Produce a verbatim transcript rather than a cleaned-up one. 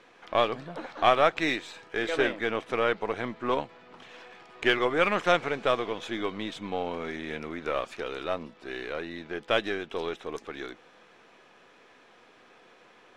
Claro. Arakis es Dígame. el que nos trae, por ejemplo, que el gobierno está enfrentado consigo mismo y en huida hacia adelante. Hay detalle de todo esto en los periódicos.